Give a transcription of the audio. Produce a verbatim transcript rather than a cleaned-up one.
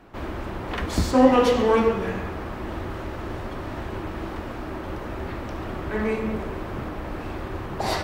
So much more than that. I mean,